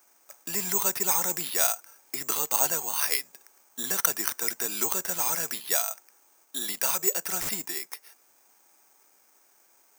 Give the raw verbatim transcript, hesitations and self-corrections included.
للغة العربية اضغط على واحد. لقد اخترت اللغة العربية. لتعبئة رصيدك